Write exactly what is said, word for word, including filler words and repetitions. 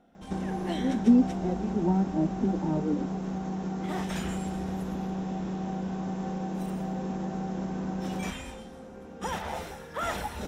Each every one or two hours.